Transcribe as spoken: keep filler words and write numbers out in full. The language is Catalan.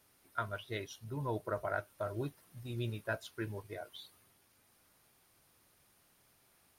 emergeix d'un ou preparat per vuit divinitats primordials.